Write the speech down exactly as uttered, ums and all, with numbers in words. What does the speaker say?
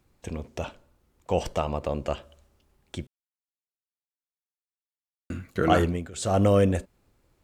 kohtaamatonta kipeää. Kyllä. Aiemmin kun sanoin, että